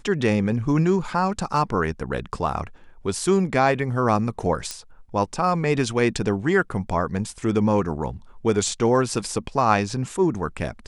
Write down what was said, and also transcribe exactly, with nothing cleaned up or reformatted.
Mister Damon, who knew how to operate the Red Cloud, was soon guiding her on the course, while Tom made his way to the rear compartments through the motorroom, where the stores of supplies and food were kept.